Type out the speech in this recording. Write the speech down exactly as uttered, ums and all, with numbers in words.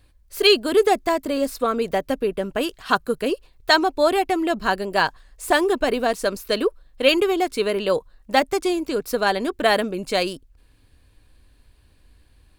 శ్రీ గురు దత్తాత్రేయ స్వామి దత్తపీఠంపై హక్కుకై తమ పోరాటంలో భాగంగా సంఘ్ పరివార్ సంస్థలు రెండువేల చివరిలో దత్తజయంతి ఉత్సవాలను ప్రారంభించాయి.